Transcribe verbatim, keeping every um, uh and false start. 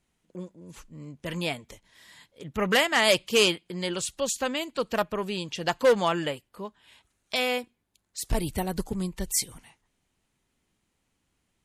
un, un, per niente. Il problema è che nello spostamento tra province, da Como a Lecco, è sparita la documentazione.